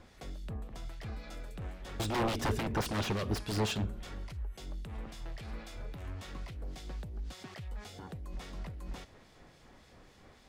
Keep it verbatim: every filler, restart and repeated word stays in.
There's no need to think this much about this position.